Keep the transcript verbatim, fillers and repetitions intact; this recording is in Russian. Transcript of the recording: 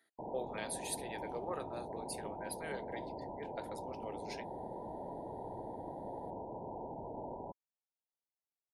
Полное осуществление договора на сбалансированной основе ограничит мир от возможного разрушения.